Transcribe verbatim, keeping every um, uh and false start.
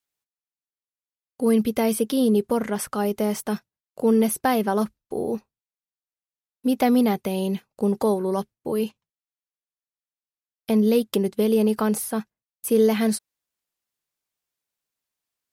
Kuin pitäisi kiinni porraskaiteesta, kunnes päivä loppuu. Mitä minä tein, kun koulu loppui? En leikkinyt veljeni kanssa, sillä hän